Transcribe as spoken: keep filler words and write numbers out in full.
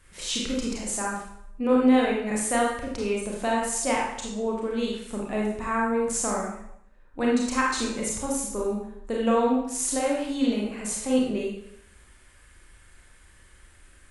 She pitied herself, not knowing that self-pity is the first step toward relief from overpowering sorrow. When detachment is possible, the long, slow healing has faintly